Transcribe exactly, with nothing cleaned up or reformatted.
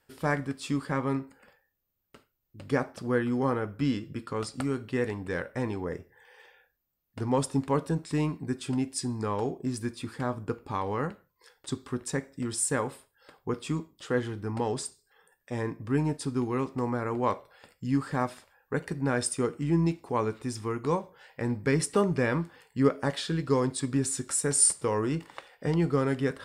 The fact that you haven't got where you want to be, because you are getting there anyway. The most important thing that you need to know is that you have the power to protect yourself, what you treasure the most, and bring it to the world no matter what. You have recognized your unique qualities, Virgo, and based on them, you're actually going to be a success story, and you're gonna get